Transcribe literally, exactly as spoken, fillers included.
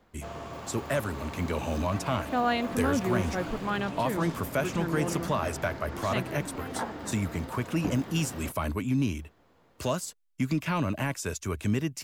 so everyone can go home on time. There's Grainger, offering professional-grade supplies backed by product experts, so you can quickly and easily find what you need. Plus, you can count on access to a committed team